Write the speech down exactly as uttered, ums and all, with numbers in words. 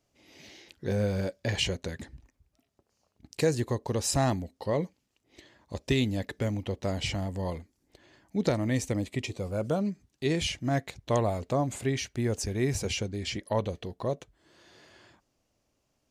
esetek. Kezdjük akkor a számokkal, a tények bemutatásával. Utána néztem egy kicsit a weben, és megtaláltam friss piaci részesedési adatokat